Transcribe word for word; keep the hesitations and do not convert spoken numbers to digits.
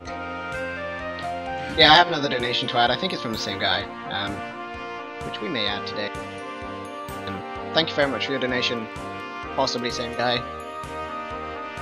Yeah, I have another donation to add. I think it's from the same guy, um, which we may add today. And thank you very much for your donation. Possibly same guy.